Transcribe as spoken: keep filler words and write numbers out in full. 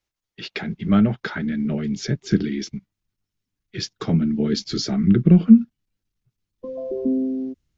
Ich kann immer noch keine neuen Sätze lesen. Ist Common Voice zusammengebrochen?